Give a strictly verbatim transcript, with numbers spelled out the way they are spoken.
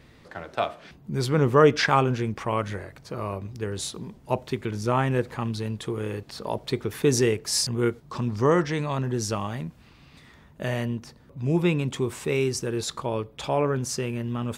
Kind of tough. This has been a very challenging project. Um, there's optical design that comes into it, optical physics, and we're converging on a design and moving into a phase that is called tolerancing and manuf